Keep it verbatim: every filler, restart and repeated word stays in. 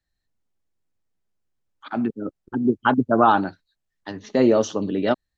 حد حد حد تبعنا. هتتفاجئ اصلا بالاجابه.